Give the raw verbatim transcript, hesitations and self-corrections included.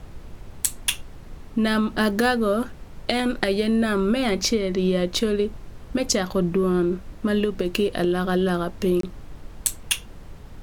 Nam agago en aye nam me acel i Acholi me cako dwon ma lube ki alaka laka piny.